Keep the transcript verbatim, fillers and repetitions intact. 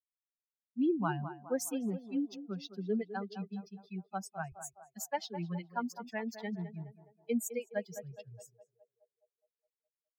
Meanwhile, we're seeing a huge push to limit L G B T Q plus rights, especially when it comes to transgender youth, in state legislatures.